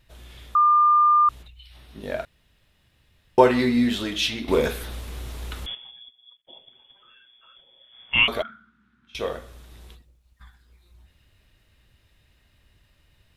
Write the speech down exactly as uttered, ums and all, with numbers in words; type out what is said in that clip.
Yeah. What do you usually cheat with? Okay, sure.